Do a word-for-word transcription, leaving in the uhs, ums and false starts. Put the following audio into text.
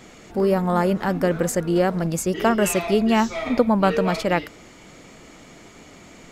yang lain agar bersedia menyisihkan rezekinya untuk membantu masyarakat.